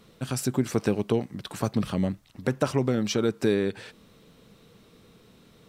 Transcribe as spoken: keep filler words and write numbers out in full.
איך הסיכוי לפטר אותו בתקופת מלחמה? בטח לא בממשלת